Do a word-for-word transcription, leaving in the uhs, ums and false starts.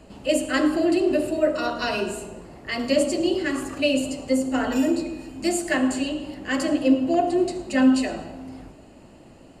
is unfolding before our eyes, and destiny has placed this Parliament, this country, at an important juncture.